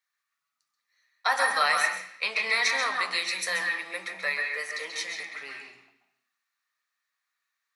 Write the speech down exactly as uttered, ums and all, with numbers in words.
Otherwise, international obligations are implemented by a presidential decree.